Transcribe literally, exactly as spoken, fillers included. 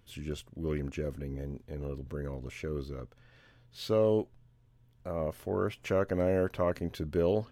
So just William Jevning, and, and it'll bring all the shows up. So, uh, Forrest, Chuck, and I are talking to Bill